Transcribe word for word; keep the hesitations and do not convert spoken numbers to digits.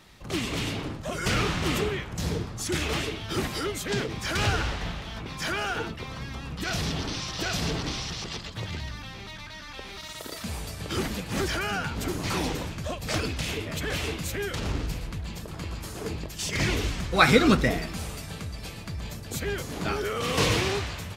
Oh, I hit him with that. Stop.